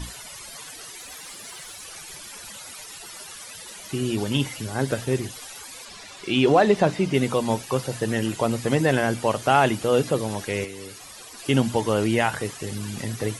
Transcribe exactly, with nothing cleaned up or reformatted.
Sí, buenísima, alta serie. Igual es así, tiene como cosas en el, cuando se meten en el portal y todo eso, como que tiene un poco de viajes en- entre